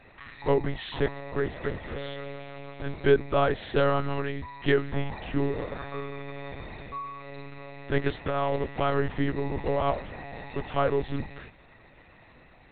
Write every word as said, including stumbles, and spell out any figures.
Moby sick, great greatness, and bid thy ceremony give thee cure. Thinkest thou the fiery fever will go out with tidal Zook?